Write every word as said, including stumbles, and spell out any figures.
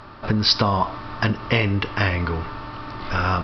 and start and end angle. Uh,